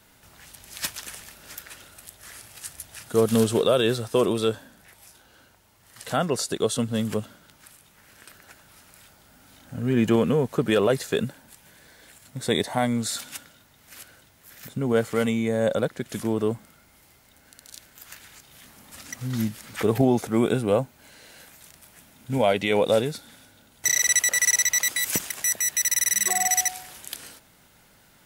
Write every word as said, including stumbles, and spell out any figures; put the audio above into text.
God knows what that is. I thought it was a candlestick or something, but I really don't know. It could be a light fitting. Looks like it hangs. There's nowhere for any uh, electric to go though. Really got a hole through it as well. No idea what that is.